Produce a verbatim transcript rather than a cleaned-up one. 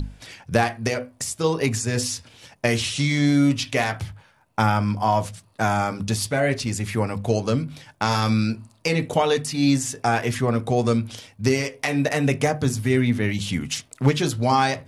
that there still exists a huge gap um, of um, disparities, if you want to call them, um, inequalities, uh, if you want to call them, there, and and the gap is very, very huge, which is why